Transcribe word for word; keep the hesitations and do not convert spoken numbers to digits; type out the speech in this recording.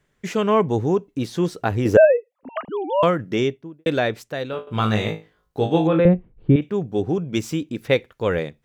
পলিউশ্যনৰ বহুত ইছ্যুজ আহি যায় মানুহৰ ডে টু ডে লাইফষ্টাইলত মানে ক'ব গ'লে সেইটো বহুত বেছি ইফেক্ট কৰে